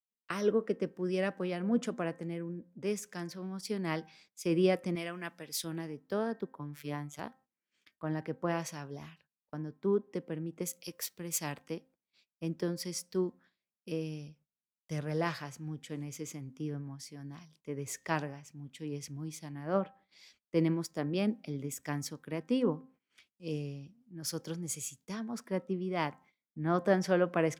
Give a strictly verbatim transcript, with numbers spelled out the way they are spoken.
Algo que te pudiera apoyar mucho para tener un descanso emocional sería tener a una persona de toda tu confianza con la que puedas hablar. Cuando tú te permites expresarte, entonces tú eh, te relajas mucho en ese sentido emocional, te descargas mucho y es muy sanador. Tenemos también el descanso creativo. Eh, nosotros necesitamos creatividad, no tan solo para escribir